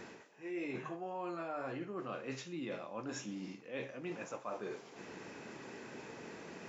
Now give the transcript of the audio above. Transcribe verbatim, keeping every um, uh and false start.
hey come on lah you know or not actually ah honestly I I mean as a father